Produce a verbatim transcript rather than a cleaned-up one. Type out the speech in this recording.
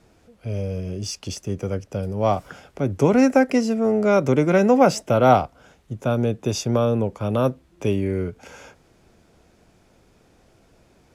えー、意識していただきたいのは、やっぱりどれだけ自分がどれぐらい伸ばしたら痛めてしまうのかなっていう